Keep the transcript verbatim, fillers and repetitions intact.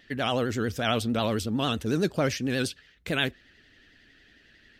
dollars or one thousand dollars a month. And then the question is, can I